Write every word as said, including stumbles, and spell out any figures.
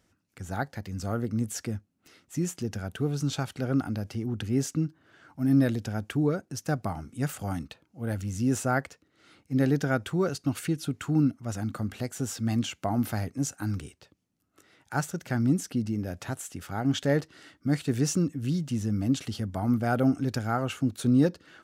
Gesagt hat ihn Solveig Nitzke. Sie ist Literaturwissenschaftlerin an der T U Dresden und in der Literatur ist der Baum ihr Freund. Oder wie sie es sagt, in der Literatur ist noch viel zu tun, was ein komplexes Mensch-Baum-Verhältnis angeht. Astrid Kaminski, die in der Taz die Fragen stellt, möchte wissen, wie diese menschliche Baumwerdung literarisch funktioniert